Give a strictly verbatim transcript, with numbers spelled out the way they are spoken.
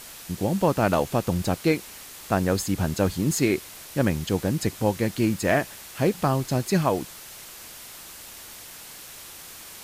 廣播大樓發動襲擊，但有視頻就顯示一名做緊直播嘅記者喺爆炸之後